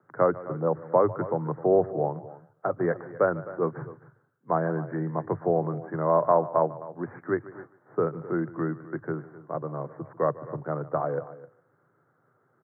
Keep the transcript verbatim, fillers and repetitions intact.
coach them. They'll focus on the fourth one at the expense of my energy, my performance. You know, I'll, I'll, I'll restrict certain food groups because, I don't know, subscribe to some kind of diet.